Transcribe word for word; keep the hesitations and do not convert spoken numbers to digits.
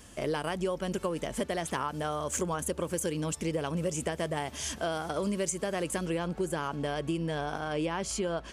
la radio, pentru că, uite, fetele astea frumoase, profesorii noștri de la Universitatea, de, uh, Universitatea Alexandru Ioan Cuza din uh, Iași,